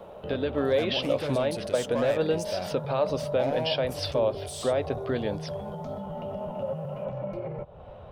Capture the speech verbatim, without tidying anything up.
The liberation of mind by benevolence surpasses them and shines forth, bright and brilliant.